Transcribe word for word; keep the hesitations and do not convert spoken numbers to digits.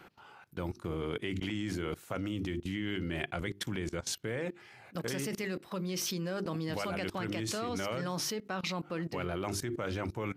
Donc, euh, Église, famille de Dieu, mais avec tous les aspects. Donc, ça, et, c'était le premier synode en dix-neuf cent quatre-vingt-quatorze, voilà, synode, lancé par Jean-Paul deux. Voilà, lancé par Jean-Paul